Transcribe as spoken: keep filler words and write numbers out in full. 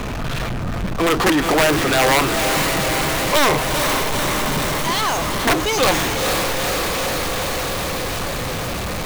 I'm gonna call you Gwen from now on. Oh! Ow! What the?